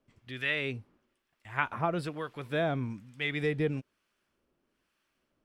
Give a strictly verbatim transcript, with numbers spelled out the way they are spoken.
do they, how, how does it work with them? Maybe they didn't